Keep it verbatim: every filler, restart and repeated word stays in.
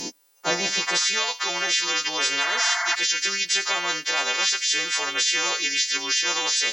Edificació que uneix les dues naus i que s'utilitza com a entrada, recepció, informació i distribució de la senyal.